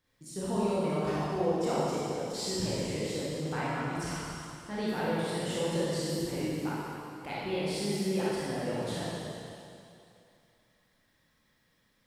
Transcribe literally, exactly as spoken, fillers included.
之后又没有考过教检的师培的学生就白忙一场。那立法院就是修正师资培育法，改变师资养成的流程。